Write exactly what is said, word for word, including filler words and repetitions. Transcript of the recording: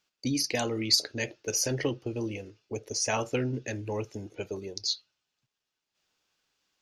These galleries connect the central pavilion with the southern and northern pavilions.